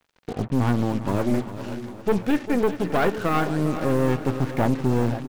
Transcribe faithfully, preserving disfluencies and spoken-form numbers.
Oppenheimer und Barbie so ein bisschen dazu beitragen, äh, dass das Ganze